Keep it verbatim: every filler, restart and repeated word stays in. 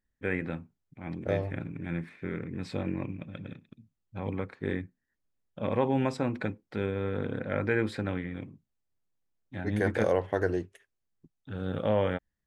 بعيدة عن البيت اه. يعني يعني في مثلا، آه، هقول لك إيه، أقربهم مثلا كانت آه، إعدادي وثانوي، دي يعني دي كانت كانت أقرب حاجة ليك. آه آه، يعني